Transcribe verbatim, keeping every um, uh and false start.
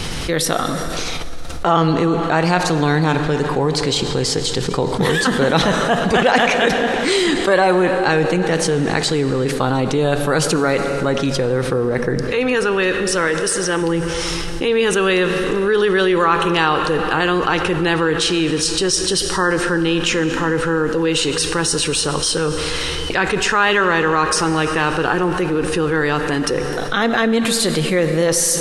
your song? Um, it, I'd have to learn how to play the chords because she plays such difficult chords. But uh, but I could. But I would I would think that's a, actually a really fun idea for us to write like each other for a record. Amy has a way. Of, I'm sorry, this is Emily. Amy has a way of really really rocking out that I don't I could never achieve. It's just just part of her nature and part of her the way she expresses herself. So I could try to write a rock song like that, but I don't think it would feel very authentic. I'm I'm interested to hear this.